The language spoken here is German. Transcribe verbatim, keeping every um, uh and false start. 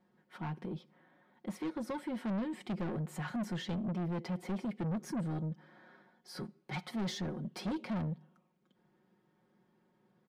fragte ich. »Es wäre so viel vernünftiger, uns Sachen zu schenken, die wir tatsächlich benutzen würden. So Bettwäsche und Teekannen.«